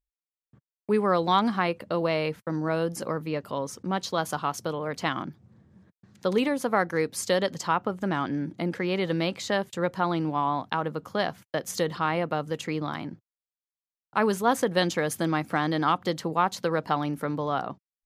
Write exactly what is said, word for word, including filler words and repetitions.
We were a long hike away from roads or vehicles, much less a hospital or town. The leaders of our group stood at the top of the mountain and created a makeshift rappelling wall out of a cliff that stood high above the tree line. I was less adventurous than my friend and opted to watch the rappelling from below.